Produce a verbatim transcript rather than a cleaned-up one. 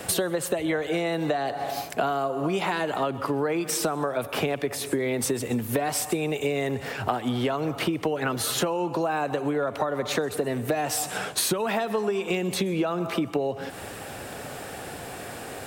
service that you're in that uh, we had a great summer of camp experiences investing in uh, young people, and I'm so glad that we are a part of a church that invests so heavily into young people.